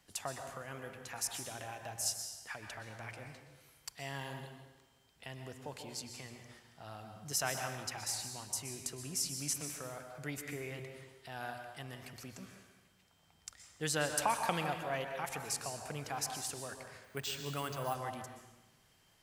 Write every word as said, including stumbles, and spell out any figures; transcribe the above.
the target parameter to task queue dot add, that's how you target a backend. And, and with pull queues, you can um, decide how many tasks you want to, to lease. You lease them for a brief period uh, and then complete them. There's a talk coming up right after this called Putting Task Queues to Work, which will go into a lot more detail.